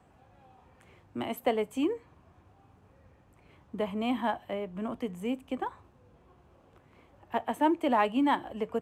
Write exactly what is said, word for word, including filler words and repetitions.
مقاس تلاتين، دهناها بنقطة زيت كده. قسمت العجينة